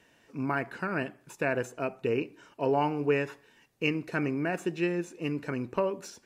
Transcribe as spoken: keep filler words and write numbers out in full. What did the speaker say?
my current status update, along with incoming messages, incoming posts,